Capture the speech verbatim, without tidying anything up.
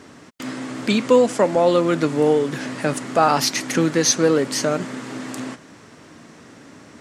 People from all over the world have passed through this village, son.